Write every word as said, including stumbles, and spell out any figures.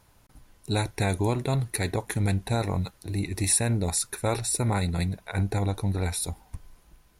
La tagoldon kaj dokumentaron li dissendos kvar semajnojn antaŭ la kongreso.